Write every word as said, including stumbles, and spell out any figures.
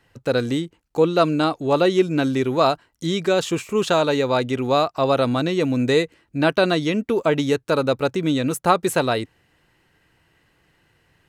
ರಲ್ಲಿ ಕೊಲ್ಲಂನ ಒಲಯಿಲ್ ನಲ್ಲಿರುವ ಈಗ ಶುಶ್ರೂಷಾಲಯವಾಗಿರುವ ಅವರ ಮನೆಯ ಮುಂದೆ ನಟನ ಎಂಟು ಅಡಿ ಎತ್ತರದ ಪ್ರತಿಮೆಯನ್ನು ಸ್ಥಾಪಿಸಲಾಯಿತು.